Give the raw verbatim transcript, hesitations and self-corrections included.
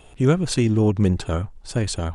You ever see Lord Minto? Say so.